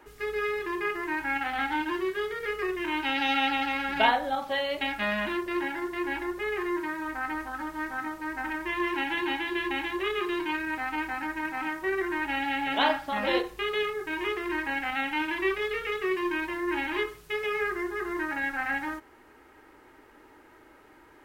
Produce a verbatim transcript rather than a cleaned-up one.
Balancer. Rassembler.